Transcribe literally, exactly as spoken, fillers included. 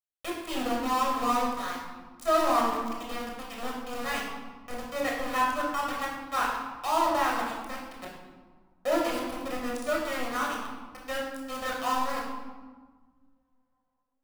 It's been a long, long time. So long since we began speaking listening night, and to say that perhaps her father had forgot all about what he said to them. Otis considered her so very naughty, but doesn't say they're all right.